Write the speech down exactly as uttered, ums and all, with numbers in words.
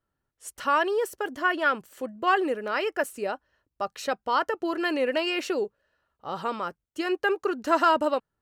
स्थानीयस्पर्धायां football निर्णायकस्य पक्षपातपूर्णनिर्णयेषु अहम् अत्यन्तं क्रुद्धः अभवम्।